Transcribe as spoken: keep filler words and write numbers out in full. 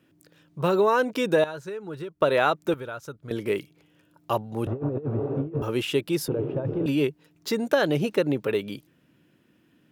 भगवान की दया से मुझे पर्याप्त विरासत मिल गई। अब मुझे मेरे वित्तीय भविष्य की सुरक्षा के लिए चिंता नहीं करनी पड़ेगी।